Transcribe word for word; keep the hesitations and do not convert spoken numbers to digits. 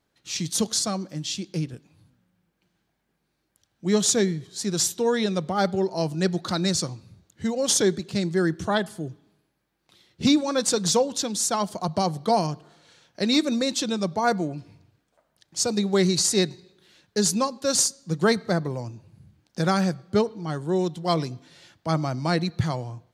She took some and she ate it. We also see the story in the Bible of Nebuchadnezzar, who also became very prideful. He wanted to exalt himself above God. And he even mentioned in the Bible something where he said, "Is not this the great Babylon, that I have built my royal dwelling by my mighty power?